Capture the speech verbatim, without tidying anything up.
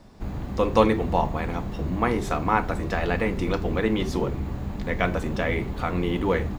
ต้นๆนี่ผมบอกไว้นะครับผมไม่สามารถตัดสินใจอะไรได้จริงๆแล้วผมไม่ได้มีส่วนในการตัดสินใจครั้งนี้ด้วย